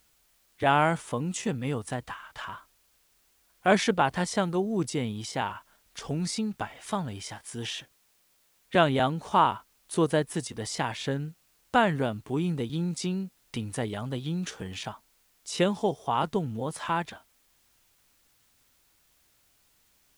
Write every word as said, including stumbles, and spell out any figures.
然而冯却没有再打他，而是把他像个物件一下重新摆放了一下姿势，让羊胯坐在自己的下身，半软不硬的阴茎顶在羊的阴唇上，前后滑动摩擦着。